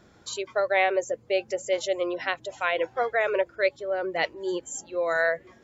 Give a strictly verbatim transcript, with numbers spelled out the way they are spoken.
She program is a big decision, and you have to find a program and a curriculum that meets your